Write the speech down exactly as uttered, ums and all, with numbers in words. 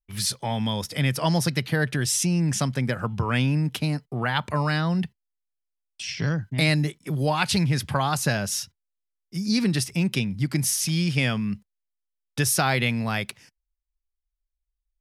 almost, and it's almost like the character is seeing something that her brain can't wrap around. Sure. Yeah. And watching his process, even just inking, you can see him deciding like,